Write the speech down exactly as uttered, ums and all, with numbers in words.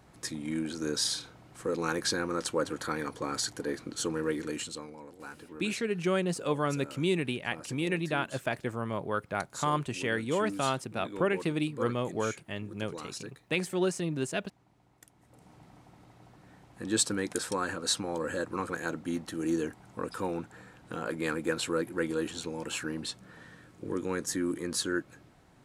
to use this for Atlantic salmon. That's why we're tying on plastic today. So many regulations on a lot of Atlantic rivers. Be sure to join us over on the community at community dot effective remote work dot com to share your thoughts about productivity, remote work, and note-taking. Thanks for listening to this episode. And just to make this fly have a smaller head, we're not going to add a bead to it either, or a cone, uh, again, against reg- regulations in a lot of streams. We're going to insert